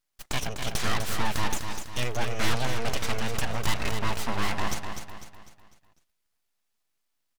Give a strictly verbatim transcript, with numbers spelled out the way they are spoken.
deren Vital fördert, indem neue Medikamente unter Anbau verweigert.